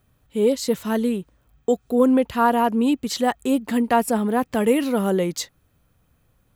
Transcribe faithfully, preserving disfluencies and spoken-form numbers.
हे शेफाली, ओ कोनमे ठाढ़ आदमी पछिला एक घण्टासँ हमरा तरेड़ रहल अछि।